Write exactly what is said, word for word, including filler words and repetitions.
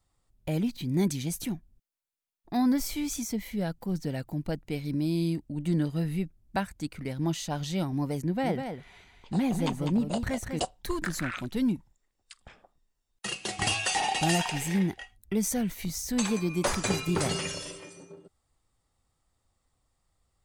Elle eut une indigestion. On ne sut si ce fut à cause de la compote périmée ou d'une revue particulièrement chargée en mauvaises nouvelles, mais elle vomit presque tout de son contenu. Dans la cuisine, le sol fut souillé de détritus divers.